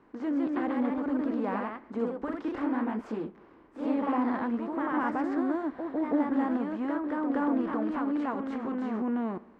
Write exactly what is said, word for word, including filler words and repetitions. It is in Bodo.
जोंनि सारिनि फोरोंगिरिया जोबोद गिथावना मानसि। जेब्लानो आं बिखौ माबा सोङो अब्लानो बियो गावनि दंफांनि लावथिखौ दिहुनो।